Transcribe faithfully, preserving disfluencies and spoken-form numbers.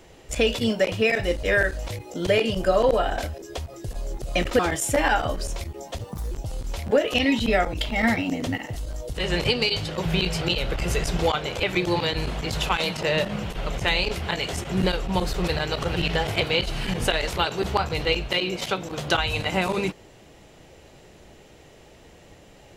taking the hair that they're letting go of and putting ourselves, what energy are we carrying in that? There's an image of beauty meter because it's one that every woman is trying to obtain, and it's no most women are not going to be that image. So it's like with white women, they, they struggle with dyeing their hair. Only